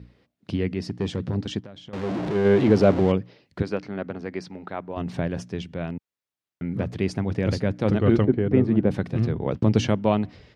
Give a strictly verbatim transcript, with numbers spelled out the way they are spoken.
kiegészítése vagy pontosítása, hogy ő igazából közvetlenül ebben az egész munkában, fejlesztésben vett részt, nem volt érdekelt, hanem ő, ő pénzügyi befektető mm. volt. Pontosabban